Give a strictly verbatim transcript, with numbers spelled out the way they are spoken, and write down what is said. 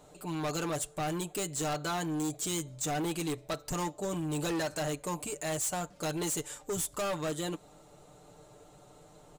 मगरमच्छ पानी के ज़्यादा नीचे जाने के लिए पत्थरों को निगल जाता है, क्योंकि ऐसा करने से उसका वजन